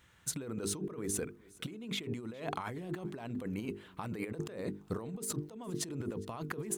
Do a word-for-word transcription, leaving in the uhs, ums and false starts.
இருந்த supervisor cleaning ஷெட்யூலை அழகா plan பண்ணி அந்த இடத்தை ரொம்ப சுத்தமா வச்சிருந்ததை பார்க்கவே